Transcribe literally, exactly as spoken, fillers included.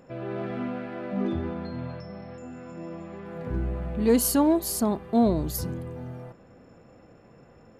Leçon cent onze.